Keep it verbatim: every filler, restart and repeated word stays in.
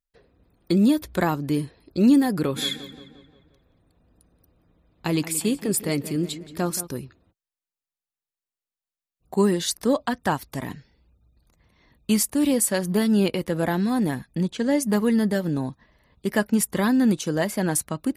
Нет правды ни на грош. Алексей Константинович Толстой. Кое-что от автора. История создания этого романа началась довольно давно, и, как ни странно, началась она с попытки